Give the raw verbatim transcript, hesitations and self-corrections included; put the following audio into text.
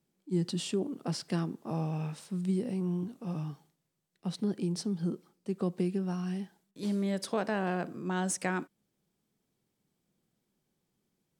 irritation og skam og forvirring og også noget ensomhed. Det går begge veje. Jamen, jeg tror, der er meget skam.